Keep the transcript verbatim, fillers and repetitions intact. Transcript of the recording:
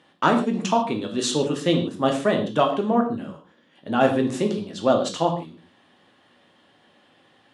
I've been talking of this sort of thing with my friend Doctor Martineau, and I've been thinking as well as talking.